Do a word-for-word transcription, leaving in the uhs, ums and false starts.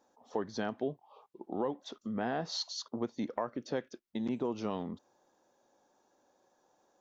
for example, wrote Masks with the architect Inigo Jones.